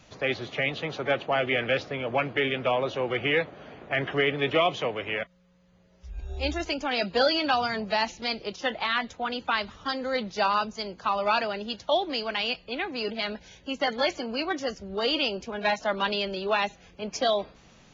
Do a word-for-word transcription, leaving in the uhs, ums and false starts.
States is changing, so that's why we are investing one billion dollars over here and creating the jobs over here. Interesting, Tony, a billion dollar investment. It should add twenty-five hundred jobs in Colorado. And he told me when I interviewed him, he said, listen, we were just waiting to invest our money in the U S until